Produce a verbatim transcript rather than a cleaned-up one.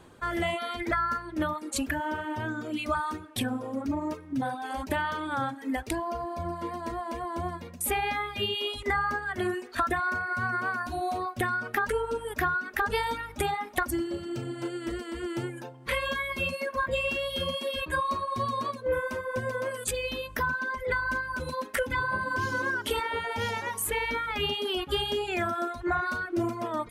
彼らの誓いは今日もまだらと聖なる花を高く掲げて立つ平和に挑む力を砕け正義を守る